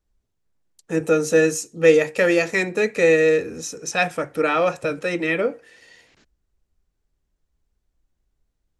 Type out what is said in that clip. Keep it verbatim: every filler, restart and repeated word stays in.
Entonces veías que había gente que, s- ¿sabes? Facturaba bastante dinero.